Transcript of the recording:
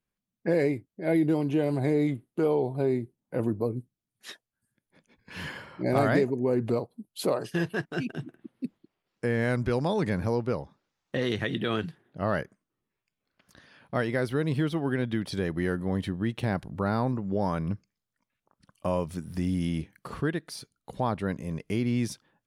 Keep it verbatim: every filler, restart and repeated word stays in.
Hey, how you doing, Jim? Hey, Bill. Hey, everybody. And All I right. gave away Bill. Sorry. And Bill Mulligan. Hello, Bill. Hey, how you doing? All right. All right, you guys ready? Here's what we're going to do today. We are going to recap round one of the Critics Quadrant in eighties